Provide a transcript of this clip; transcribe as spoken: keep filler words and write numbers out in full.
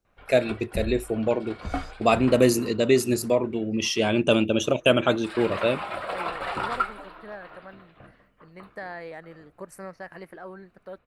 كان بتكلفهم برضه. وبعدين ده بيزنس، ده بيزنس برضه، ومش يعني انت انت مش رايح تعمل حجز كوره، فاهم؟ اه، وبرضه غير كده كمان ان انت يعني الكورس اللي انا قلت لك عليه في الاول، انت بتقعد